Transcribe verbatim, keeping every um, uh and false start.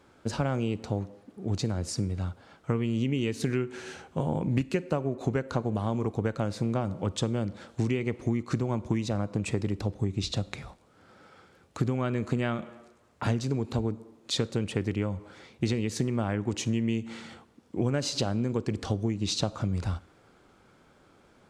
사랑이 더욱 오진 않습니다. 여러분 이미 예수를 어, 믿겠다고 고백하고 마음으로 고백하는 순간 어쩌면 우리에게 보이, 그동안 보이지 않았던 죄들이 더 보이기 시작해요. 그동안은 그냥 알지도 못하고 지었던 죄들이요, 이제 예수님을 알고 주님이 원하시지 않는 것들이 더 보이기 시작합니다.